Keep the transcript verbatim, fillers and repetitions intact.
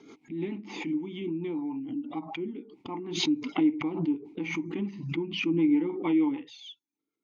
Llant tfelwiyin-nniḍen n Apple qqaren-asent iPad acu kan teddunt s unagraw iOS.